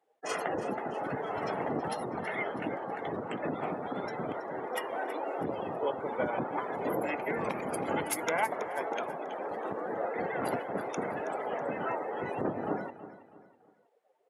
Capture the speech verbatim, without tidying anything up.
Welcome back. Thank you. Good to be back.